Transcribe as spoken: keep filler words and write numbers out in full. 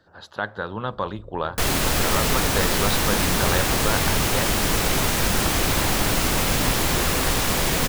Es tracta d'una pel·lícula que reflecteix l'esperit de l'època en què